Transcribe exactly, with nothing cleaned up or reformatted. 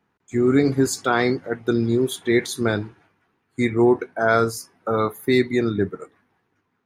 During his time at the "New Statesman", he wrote as a Fabian liberal.